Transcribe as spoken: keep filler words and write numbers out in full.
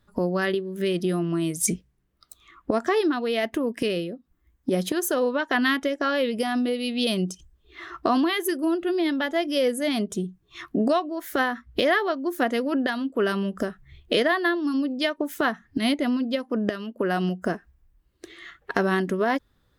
obwali buva eri omwezi. Wakayima bwe yatuuka eyo, yakyusa obubaka n'ateekawo ebigambo ebibye nti, omwezi guntumye mbategeeze nti gwo gufa, era bwe gufa teguddamu kulamuka, era nammwe mujja kufa naye temujja kuddamu kulamuka. Abantu ba